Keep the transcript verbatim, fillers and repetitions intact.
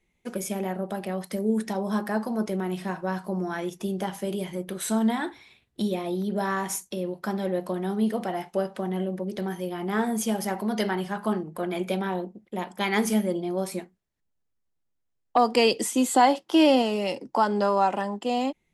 que sea la ropa que a vos te gusta. Vos acá, ¿cómo te manejás? Vas como a distintas ferias de tu zona y ahí vas eh, buscando lo económico para después ponerle un poquito más de ganancia. O sea, ¿cómo te manejás con, con el tema, las ganancias del negocio? Ok, sí, sabes que cuando arranqué